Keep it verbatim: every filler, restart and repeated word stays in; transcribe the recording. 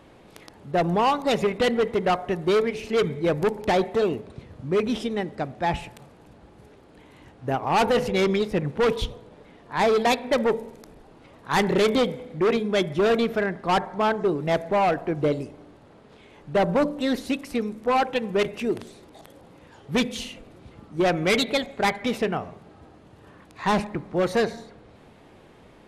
The monk has written with Doctor David Slim a book titled Medicine and Compassion. The author's name is Rinpoche. I liked the book and read it during my journey from Kathmandu, Nepal to Delhi. The book gives six important virtues which a medical practitioner has to possess